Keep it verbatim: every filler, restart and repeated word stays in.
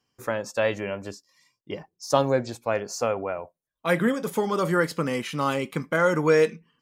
different stage, and I'm just, yeah, Sunweb just played it so well. I agree with the format of your explanation. I compare it with